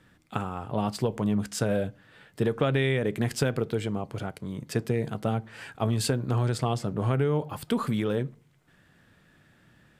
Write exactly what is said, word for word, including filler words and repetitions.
a Láclo po něm chce ty doklady, Rick nechce, protože má pořádní city a tak. A oni se nahoře s Láclem dohadujou a v tu chvíli